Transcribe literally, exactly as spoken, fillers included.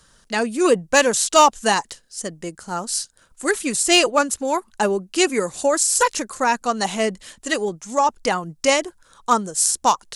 "Now you had better stop that," said Big Klaus, "for if you say it once more, I will give your horse such a crack on the head that it will drop down dead on the spot."